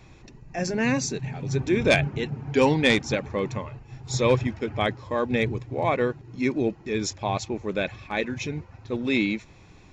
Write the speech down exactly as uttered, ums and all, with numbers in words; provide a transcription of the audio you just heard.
as an acid. How does it do that? It donates that proton. So if you put bicarbonate with water, it will, it is possible for that hydrogen to leave